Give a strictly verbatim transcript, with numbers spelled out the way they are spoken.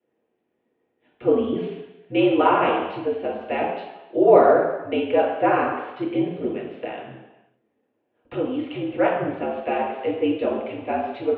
Police may lie to the suspect or make up facts to influence them. Police can threaten suspects if they don't confess to a